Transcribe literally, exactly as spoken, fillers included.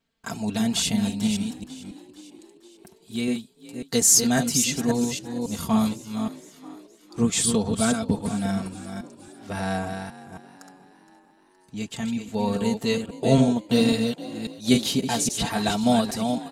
معمولاً شنیدیم. یه قسمتیش رو میخوام روش صحبت بکنم و یه کمی وارد عمق یکی از کلمات